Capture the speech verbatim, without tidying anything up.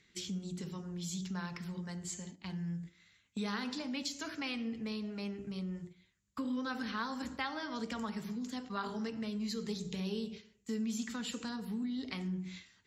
Genieten van muziek maken voor mensen. En ja, een klein beetje toch mijn, mijn, mijn, mijn corona-verhaal vertellen. Wat ik allemaal gevoeld heb. Waarom ik mij nu zo dichtbij de muziek van Chopin voel. En